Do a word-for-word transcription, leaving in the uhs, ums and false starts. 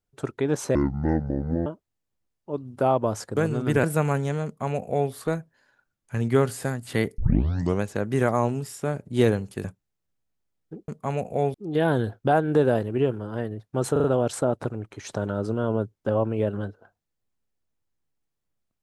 Turkayı da sevmem ama o daha baskın, Ben anladın mı? biraz zaman yemem ama olsa hani görsen şey bu mesela biri almışsa yerim ki. Ama ol Yani bende de aynı, biliyor musun? Aynı. Masada da varsa atarım iki üç tane ağzıma ama devamı gelmez.